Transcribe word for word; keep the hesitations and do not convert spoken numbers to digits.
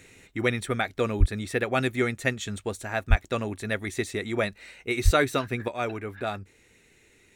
you went into a McDonald's and you said that one of your intentions was to have McDonald's in every city that you went. It is so something that I would have done.